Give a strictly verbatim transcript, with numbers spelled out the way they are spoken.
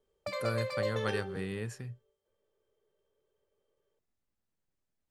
He estado en español varias veces.